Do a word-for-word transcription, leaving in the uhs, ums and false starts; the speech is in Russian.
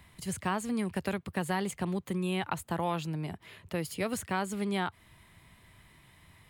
высказываниями, которые показались кому-то неосторожными. То есть ее высказывания